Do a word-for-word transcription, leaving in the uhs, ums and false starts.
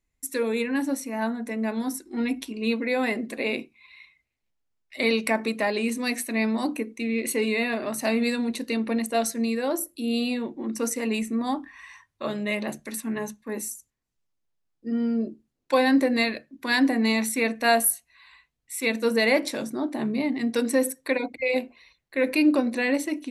construir una sociedad donde tengamos un equilibrio entre el capitalismo extremo que ti- se vive o se ha vivido mucho tiempo en Estados Unidos y un socialismo donde las personas pues mm, puedan tener, puedan tener ciertas, ciertos derechos, ¿no? También. Entonces creo que, creo que encontrar ese